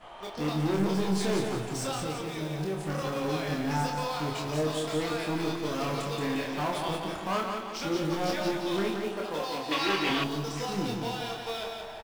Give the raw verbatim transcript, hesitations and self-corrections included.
It never been safer to be taken a different road than that which led straight from the corral to Granite House, but the cart should have had great difficulty to get into the tree.